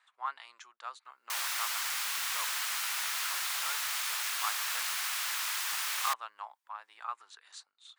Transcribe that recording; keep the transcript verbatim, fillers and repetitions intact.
One angel does not know another himself, because he knows himself by his essence, and the other not by the other's essence.